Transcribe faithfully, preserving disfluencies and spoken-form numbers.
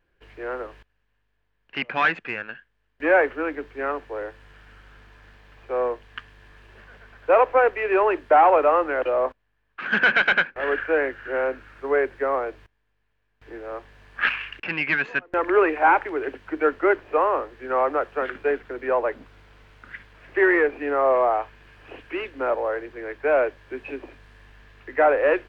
Piano. He plays piano? Yeah, he's a really good piano player. So, that'll probably be the only ballad on there, though. I would think, man, the way it's going, you know. Can you give us a... I'm really happy with it. It's, they're good songs, you know. I'm not trying to say it's going to be all, like, serious, you know, uh, speed metal or anything like that. It's just, it got an edge